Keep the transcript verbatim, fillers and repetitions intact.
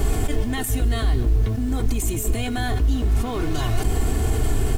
Nacional. Notisistema informa.